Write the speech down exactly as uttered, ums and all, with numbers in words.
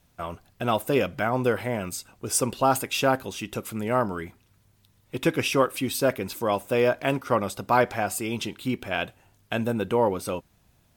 and Althea bound their hands with some plastic shackles she took from the armory. It took a short few seconds for Althea and Kronos to bypass the ancient keypad, and then the door was open.